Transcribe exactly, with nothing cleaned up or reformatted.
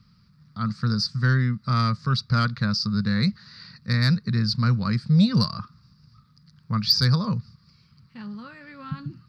on for this very uh, first podcast of the day, and it is my wife, Mila. Why don't you say hello? Hello, everyone.